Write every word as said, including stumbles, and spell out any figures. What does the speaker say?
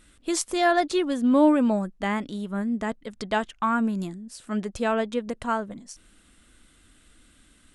His theology was more remote than even that of the Dutch Arminians from the theology of the Calvinists.